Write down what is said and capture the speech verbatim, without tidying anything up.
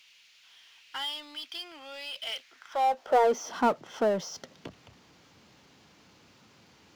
I am meeting Rui at FairPrice Hub first.